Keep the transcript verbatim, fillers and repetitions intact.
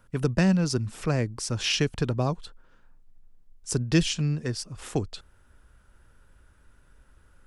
If the banners and flags are shifted about, sedition is afoot.